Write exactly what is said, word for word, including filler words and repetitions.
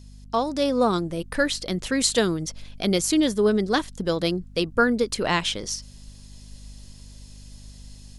All day long they cursed and threw stones, and as soon as the women left the building, they burned it to ashes.